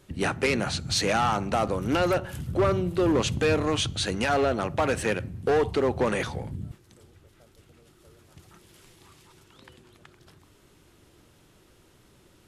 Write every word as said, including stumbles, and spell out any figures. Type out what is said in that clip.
y apenas se ha andado nada cuando los perros señalan al parecer otro conejo.